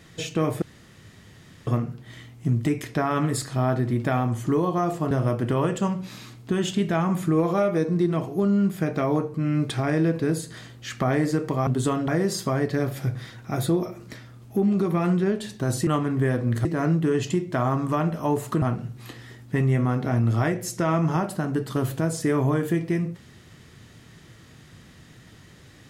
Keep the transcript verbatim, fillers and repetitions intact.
Stoffe. Im Dickdarm ist gerade die Darmflora von der Bedeutung. Durch die Darmflora werden die noch unverdauten Teile des Speisebrei besonders weiter also umgewandelt, dass sie genommen werden kann, dann durch die Darmwand aufgenommen. Wenn jemand einen Reizdarm hat, dann betrifft das sehr häufig den